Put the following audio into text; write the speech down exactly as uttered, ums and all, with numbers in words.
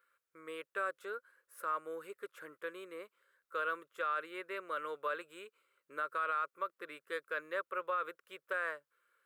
Meta च सामूहिक छंटनी ने कर्मचारियें दे मनोबल गी नकारात्मक तरीके कन्नै प्रभावत कीता ऐ।